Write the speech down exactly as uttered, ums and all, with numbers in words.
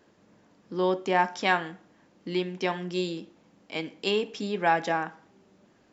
Low Thia Khiang Lim Tiong Ghee and A P Rajah